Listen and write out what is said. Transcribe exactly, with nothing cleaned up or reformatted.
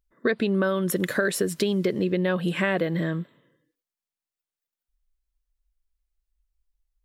ripping moans and curses Dean didn't even know he had in him.